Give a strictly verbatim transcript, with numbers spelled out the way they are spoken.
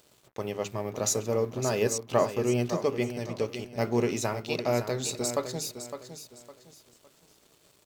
ponieważ mamy trasę Velo Dunajec, która oferuje nie tylko piękne widoki na góry i zamki, ale także satysfakcję